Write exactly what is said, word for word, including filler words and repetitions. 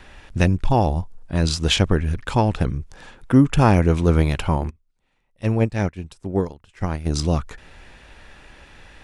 Then Paul, as the shepherd had called him, grew tired of living at home, and went out into the world to try his luck.